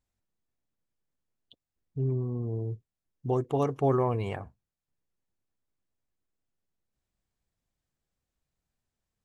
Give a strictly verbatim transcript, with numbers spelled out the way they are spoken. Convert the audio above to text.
Mm, voy por Polonia.